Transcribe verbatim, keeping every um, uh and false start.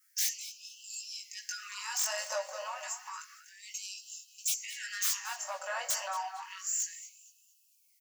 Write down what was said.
Ее за это окунули в патруль, и теперь она живет в ограде на улице.